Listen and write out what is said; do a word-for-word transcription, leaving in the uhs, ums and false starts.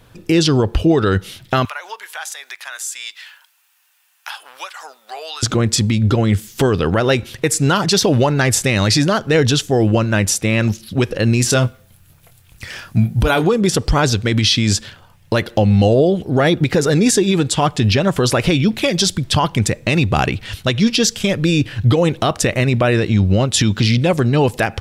is a reporter, um, but I will be fascinated to kind of see what her role is going to be going further, right? Like, it's not just a one night stand. Like, she's not there just for a one night stand with Aneesa, but I wouldn't be surprised if maybe she's like a mole, right? Because Aneesa even talked to Jennifer. It's like, hey, you can't just be talking to anybody. Like, you just can't be going up to anybody that you want to, because you never know if that